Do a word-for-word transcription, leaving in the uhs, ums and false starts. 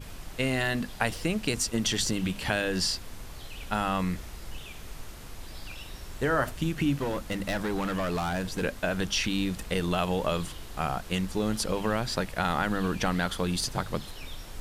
And I think it's interesting because um, there are a few people in every one of our lives that have achieved a level of uh, influence over us. Like uh, I remember John Maxwell used to talk about